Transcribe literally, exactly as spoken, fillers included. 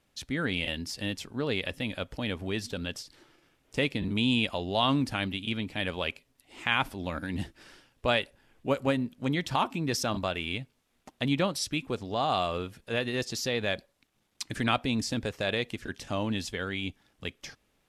experience. And it's really, I think, a point of wisdom that's taken me a long time to even kind of like half learn. But what, when when you're talking to somebody and you don't speak with love, that is to say that if you're not being sympathetic, if your tone is very like